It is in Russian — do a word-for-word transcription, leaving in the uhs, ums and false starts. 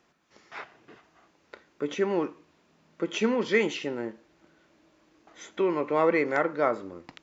почему почему женщины стонут во время оргазма